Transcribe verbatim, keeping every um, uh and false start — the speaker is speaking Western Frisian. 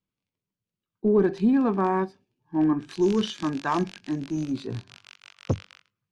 Oer it hiele waad hongen floers fan damp en dize.